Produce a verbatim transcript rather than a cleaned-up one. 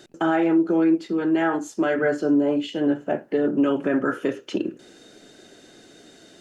I am going to announce my resignation effective November fifteenth.